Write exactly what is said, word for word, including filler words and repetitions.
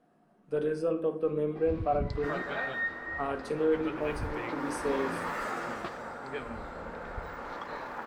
The result of the membrane paractumi are generally considered to be safe.